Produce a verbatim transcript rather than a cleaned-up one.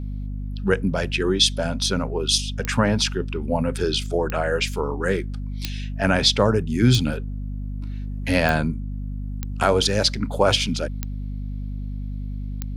written by Jerry Spence, and it was a transcript of one of his voir dires for a rape. And I started using it, and I was asking questions. I